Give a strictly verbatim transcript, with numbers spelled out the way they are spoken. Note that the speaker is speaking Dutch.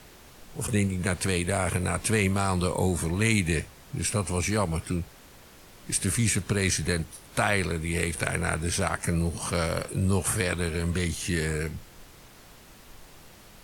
Of denk ik na twee dagen, na twee maanden overleden. Dus dat was jammer. Toen is de vicepresident Tyler, die heeft daarna de zaken nog, uh, nog verder een beetje... Uh,